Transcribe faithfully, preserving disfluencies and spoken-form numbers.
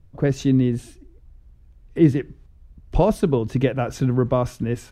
question is, is it possible to get that sort of robustness